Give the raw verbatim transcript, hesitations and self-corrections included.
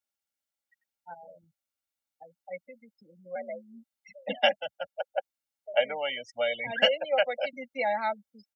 Um, I, I feel this in while I eat. I know why you're smiling. At any opportunity I have to